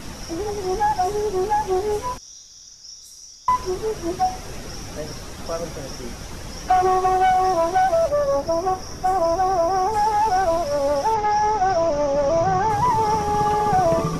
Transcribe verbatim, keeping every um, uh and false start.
Ay, parang kasi.